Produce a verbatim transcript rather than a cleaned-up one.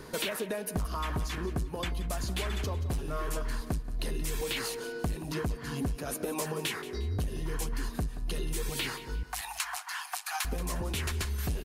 The president Muhammad, she look monkey, but she want chop banana. Kill your body, bend your body, make her spend my money. Kill your body, kill your body, spend my money.